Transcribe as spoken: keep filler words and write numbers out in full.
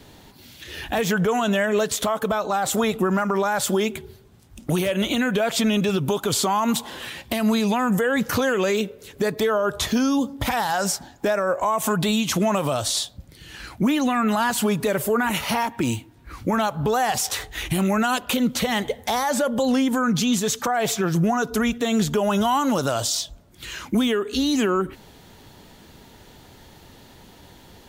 As you're going there, let's talk about last week. Remember last week, we had an introduction into the book of Psalms, and we learned very clearly that there are two paths that are offered to each one of us. We learned last week that if we're not happy, we're not blessed, and we're not content as a believer in Jesus Christ, there's one of three things going on with us. We are either